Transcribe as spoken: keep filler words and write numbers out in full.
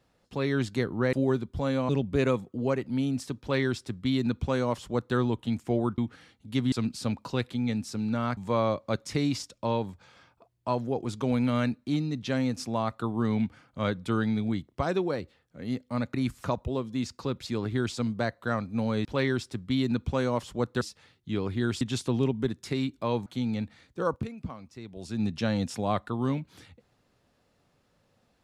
players get ready for the playoffs, a little bit of what it means to players to be in the playoffs, what they're looking forward to, give you some some clicking and some knock, of, uh, a taste of of what was going on in the Giants locker room uh, during the week. By the way, on a couple of these clips, you'll hear some background noise. Players to be in the playoffs, what they're, you'll hear just a little bit of ta- of king, and there are ping pong tables in the Giants locker room.